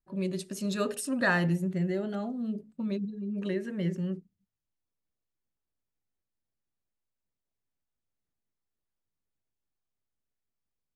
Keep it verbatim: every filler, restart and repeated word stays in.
comida, tipo assim, de outros lugares, entendeu? Não comida inglesa mesmo.